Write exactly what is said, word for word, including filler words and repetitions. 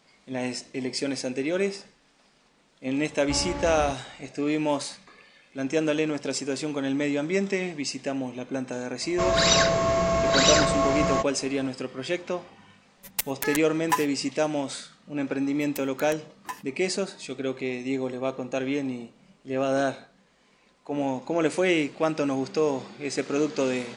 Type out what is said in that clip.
en las elecciones anteriores. En esta visita estuvimos planteándole nuestra situación con el medio ambiente, visitamos la planta de residuos, le contamos un poquito cuál sería nuestro proyecto. Posteriormente visitamos un emprendimiento local de quesos. Yo creo que Diego les va a contar bien y le va a dar cómo, cómo le fue y cuánto nos gustó ese producto de,